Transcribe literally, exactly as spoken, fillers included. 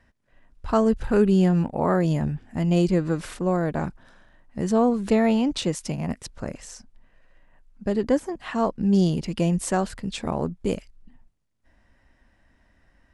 Polypodium aureum, a native of Florida, is all very interesting in its place. But it doesn't help me to gain self-control a bit.